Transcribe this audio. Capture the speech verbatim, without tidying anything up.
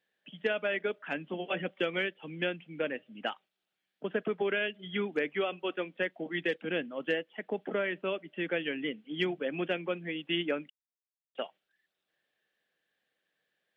비자 발급 간소화 협정을 전면 중단했습니다. 호세프 보렐 이유 외교안보정책 고위 대표는 어제 체코 프라하에서 이틀간 열린 이유 외무장관 회의 뒤 연